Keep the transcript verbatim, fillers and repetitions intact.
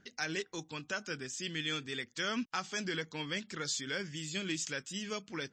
aller au contact des six millions d'électeurs afin de les convaincre sur leur vision législative pour les